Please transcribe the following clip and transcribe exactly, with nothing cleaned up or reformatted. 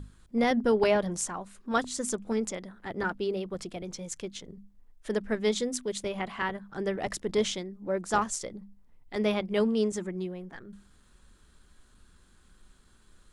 Ned bewailed himself, much disappointed at not being able to get into his kitchen, for the provisions which they had had on their expedition were exhausted, and they had no means of renewing them.